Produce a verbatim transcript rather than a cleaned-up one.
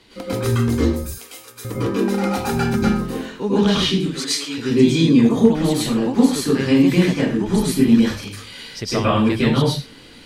Au marché du Bosquet, rue des Dignes, gros plan sur la bourse aux graines, véritable bourse de liberté. C'est par un week-end.